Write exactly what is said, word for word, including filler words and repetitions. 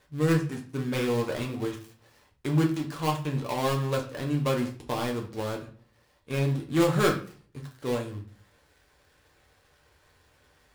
Nor is this the mail of anguish, in which he cautions arm lest anybody spy the blood, and "You're hurt!" exclaim.